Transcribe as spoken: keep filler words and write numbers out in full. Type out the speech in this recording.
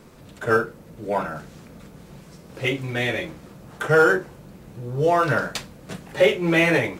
Kurt Warner. Peyton Manning. Kurt Warner. Peyton Manning.